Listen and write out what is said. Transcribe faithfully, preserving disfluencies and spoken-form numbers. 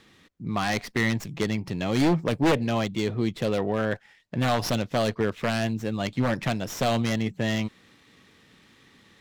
my experience of getting to know you. Like, we had no idea who each other were, and then all of a sudden it felt like we were friends, and like you weren't trying to sell me anything.